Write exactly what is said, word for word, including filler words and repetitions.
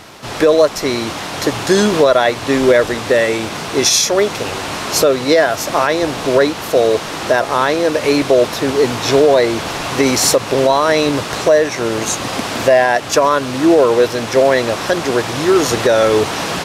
ability to do what I do every day is shrinking. So yes, I am grateful that I am able to enjoy the sublime pleasures that John Muir was enjoying a hundred years ago